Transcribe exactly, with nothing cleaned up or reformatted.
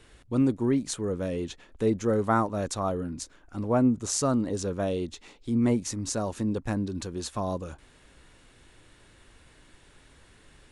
When the Greeks were of age, they drove out their tyrants, and when the son is of age, he makes himself independent of his father.